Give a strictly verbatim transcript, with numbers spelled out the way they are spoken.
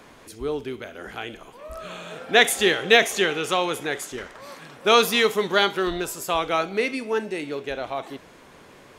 We'll do better, I know. Next year, next year, there's always next year. Those of you from Brampton and Mississauga, maybe one day you'll get a hockey